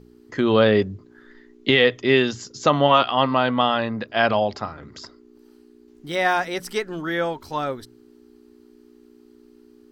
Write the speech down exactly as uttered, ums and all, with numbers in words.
Kool-Aid. It is somewhat on my mind at all times. Yeah, it's getting real close.